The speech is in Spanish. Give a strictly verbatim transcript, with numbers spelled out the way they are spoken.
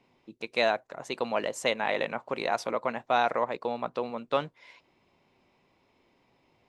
y que queda así como la escena, él en la oscuridad, solo con la espada roja y como mató un montón.